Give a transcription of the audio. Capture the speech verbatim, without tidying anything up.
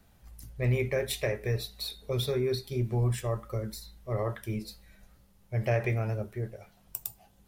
Many touch typists also use keyboard shortcuts or hotkeys when typing on a computer.